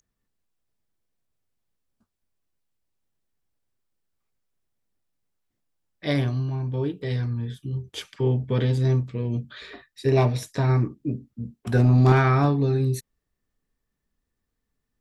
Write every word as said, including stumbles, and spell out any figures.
É uma boa ideia mesmo. Tipo, por exemplo, sei lá, você está dando uma aula em